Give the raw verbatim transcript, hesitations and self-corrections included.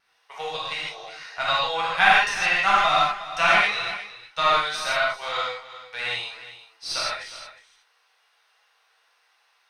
of all the people, and the Lord added to their number daily those that were being saved.